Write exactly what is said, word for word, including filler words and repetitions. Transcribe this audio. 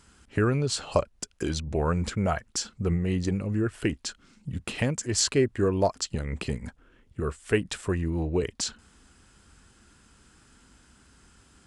Here in this hut is born tonight the maiden of your fate. You can't escape your lot, young king. Your fate for you will wait.